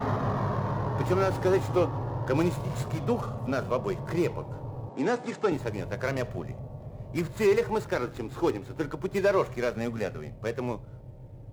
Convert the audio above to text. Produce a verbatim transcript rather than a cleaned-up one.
Причем надо сказать, что коммунистический дух в нас в обоих крепок. И нас ничто не согнет, окромя пули. И в целях мы с Карлычем сходимся, только пути дорожки разные углядываем. Поэтому